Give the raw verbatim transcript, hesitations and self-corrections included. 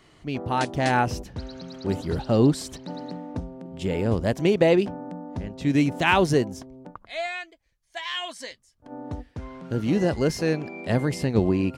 Me podcast with your host, J O. That's me, baby. And to the thousands and thousands of you that listen every single week,